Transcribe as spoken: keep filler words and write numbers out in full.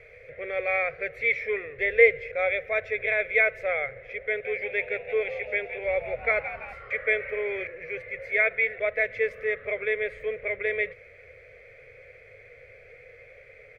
până la hățișul de legi care face grea viața și pentru judecători, și pentru avocat, și pentru justițiabili, toate aceste probleme sunt probleme